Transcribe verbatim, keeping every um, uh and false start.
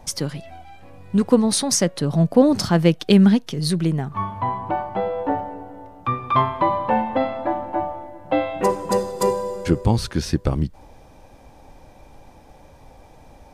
Story. Nous commençons cette rencontre avec Aymeric Zoublenin. Je pense que c'est parmi